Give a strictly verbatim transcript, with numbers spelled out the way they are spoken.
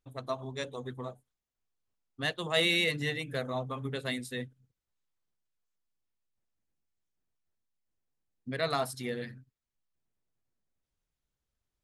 खत्म हो गया तो अभी थोड़ा। मैं तो भाई इंजीनियरिंग कर रहा हूँ कंप्यूटर साइंस से। मेरा लास्ट ईयर है।